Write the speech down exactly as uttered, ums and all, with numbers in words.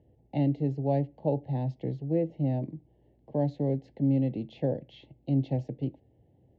and his wife co-pastors with him Crossroads Community Church in Chesapeake.